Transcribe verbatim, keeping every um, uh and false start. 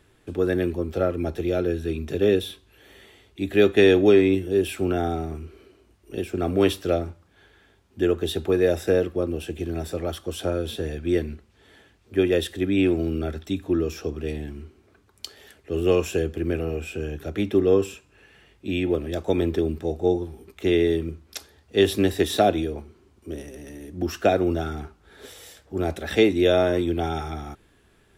Se pueden encontrar materiales de interés y creo que Wei es una, es una muestra de lo que se puede hacer cuando se quieren hacer las cosas eh, bien. Yo ya escribí un artículo sobre los dos eh, primeros eh, capítulos y bueno, ya comenté un poco que es necesario eh, buscar una, una tragedia y una